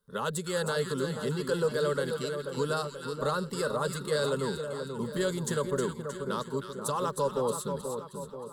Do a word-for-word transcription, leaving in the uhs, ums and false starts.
రాజకీయ నాయకులు ఎన్నికల్లో గెలవడానికి కుల, ప్రాంతీయ రాజకీయాలను ఉపయోగించినప్పుడు నాకు చాలా కోపం వస్తుంది.